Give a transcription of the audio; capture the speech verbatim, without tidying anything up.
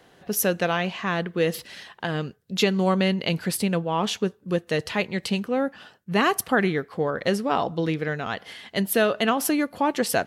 episode that I had with um, Jen Lorman and Christina Walsh with, with the Tighten Your Tinkler, that's part of your core as well, believe it or not. And so, and also your quadricep.